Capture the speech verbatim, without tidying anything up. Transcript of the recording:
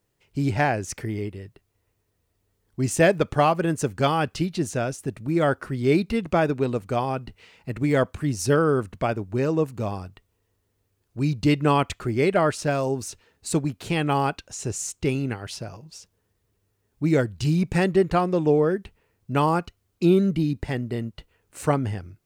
He has created. We said the providence of God teaches us that we are created by the will of God and we are preserved by the will of God. We did not create ourselves, so we cannot sustain ourselves. We are dependent on the Lord, not independent from Him.